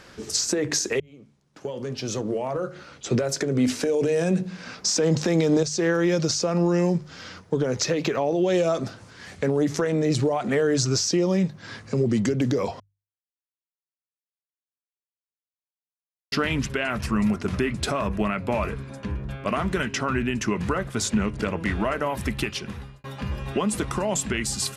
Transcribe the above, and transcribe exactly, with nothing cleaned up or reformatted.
six, eight, twelve inches of water. So that's going to be filled in. Same thing in this area, the sunroom. We're going to take it all the way up and reframe these rotten areas of the ceiling, and we'll be good to go. Strange bathroom with a big tub when I bought it, but I'm going to turn it into a breakfast nook that'll be right off the kitchen. Once the crawl space is